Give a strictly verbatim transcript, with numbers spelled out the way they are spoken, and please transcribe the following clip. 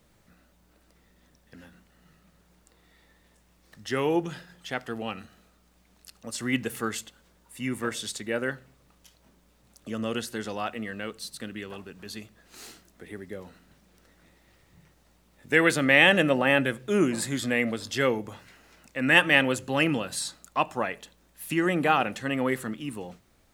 Amen. Job chapter one. Let's read the first few verses together. You'll notice there's a lot in your notes. It's going to be a little bit busy, but here we go. There was a man in the land of Uz whose name was Job, and that man was blameless, upright, fearing God and turning away from evil.